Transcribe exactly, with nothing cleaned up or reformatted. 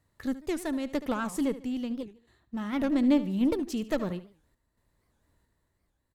കൃത്യസമയത്ത് ക്ലാസ്സിലെത്തിയില്ലെങ്കിൽ മാഡം എന്നെ വീണ്ടും ചീത്ത പറയും.